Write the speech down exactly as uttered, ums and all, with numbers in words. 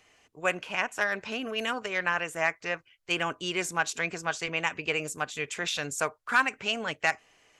when cats are in pain, we know they are not as active. They don't eat as much, drink as much. They may not be getting as much nutrition. So chronic pain like that